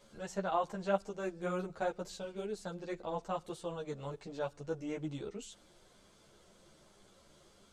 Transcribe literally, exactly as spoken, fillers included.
Mesela altıncı haftada gördüm kalp atışlarını gördüysem direkt altı hafta sonra gelin on ikinci haftada diyebiliyoruz.